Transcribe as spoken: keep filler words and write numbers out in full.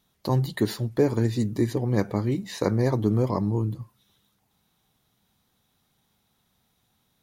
Tandis que son père réside désormais à Paris, sa mère demeure à Mosnes.